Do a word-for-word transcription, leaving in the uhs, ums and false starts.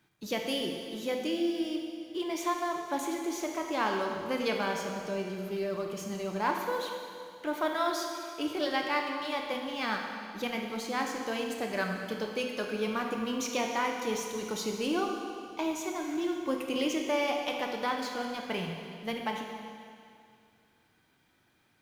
Γιατί? Γιατί είναι σαν να βασίζεται σε κάτι άλλο. Δεν διαβάσαμε το ίδιο βιβλίο εγώ και σεναριογράφος. Προφανώς ήθελε να κάνει μία ταινία για να εντυπωσιάσει το Instagram και το TikTok γεμάτη memes και ατάκες του είκοσι δύο ε, σε ένα βιβλίο που εκτιλίζεται εκατοντάδες χρόνια πριν. Δεν υπάρχει